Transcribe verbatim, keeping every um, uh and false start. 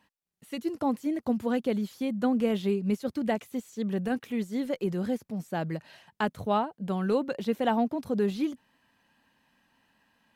C'est une cantine qu'on pourrait qualifier d'engagée, mais surtout d'accessible, d'inclusive et de responsable. À Troyes, dans l'Aube, j'ai fait la rencontre de Gilles